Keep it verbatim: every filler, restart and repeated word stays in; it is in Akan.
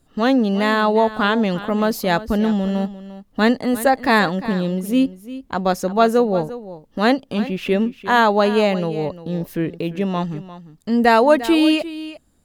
wɔn nyinaa wɔ Kwame Nkrumah suapɔ no mu no, wɔn nsa kaa nkunyimdzi abɔsobɔdze wɔ wɔn nhwehwɛmu a wɔyɛɛ no wɔ mfir adwuma ho. Ndawɔtwe yi